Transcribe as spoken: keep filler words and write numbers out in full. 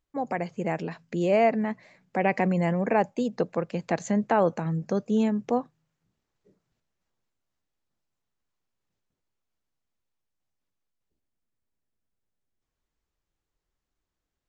como para estirar las piernas, para caminar un ratito, porque estar sentado tanto tiempo.